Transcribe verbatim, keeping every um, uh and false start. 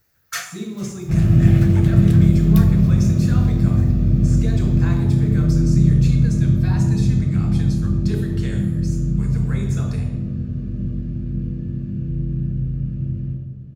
Seamlessly connect with every major marketplace and shopping cart. Schedule package pickups and see your cheapest and fastest shipping options from different carriers with the rates update.